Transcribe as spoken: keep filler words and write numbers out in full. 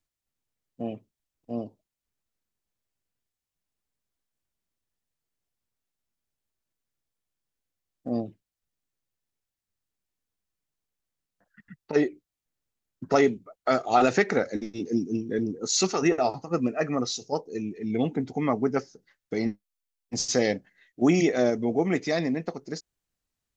مم. مم. مم. طيب. طيب، آه، على فكرة ال- ال- ال- الصفة دي أعتقد من أجمل الصفات ال- اللي ممكن تكون موجودة في في إنسان. وبجملة يعني إن أنت كنت لسه